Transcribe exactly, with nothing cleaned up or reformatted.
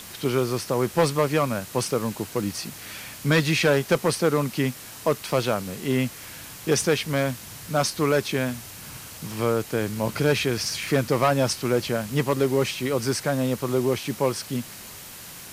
które zostały pozbawione posterunków policji. My dzisiaj te posterunki odtwarzamy i jesteśmy na stulecie, w tym okresie świętowania stulecia niepodległości, odzyskania niepodległości Polski.